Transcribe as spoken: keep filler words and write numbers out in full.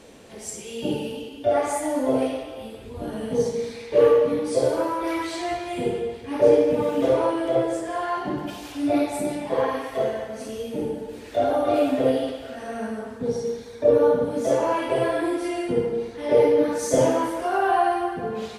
See, that's the way it was. Happened so naturally. I didn't know it was love. The next thing I felt was you holding me close. What was I gonna do? I let myself go.